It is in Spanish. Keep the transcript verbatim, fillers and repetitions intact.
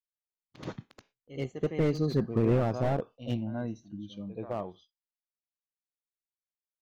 Este peso se puede basar en una distribución de Gauss.